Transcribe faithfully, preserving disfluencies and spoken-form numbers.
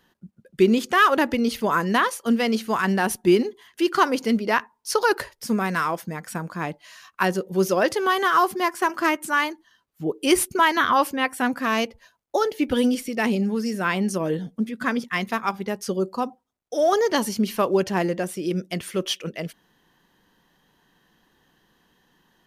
bin ich da oder bin ich woanders? Und wenn ich woanders bin, wie komme ich denn wieder zurück zu meiner Aufmerksamkeit? Also, wo sollte meine Aufmerksamkeit sein? Wo ist meine Aufmerksamkeit? Und wie bringe ich sie dahin, wo sie sein soll? Und wie kann ich einfach auch wieder zurückkommen, ohne dass ich mich verurteile, dass sie eben entflutscht und entflutscht.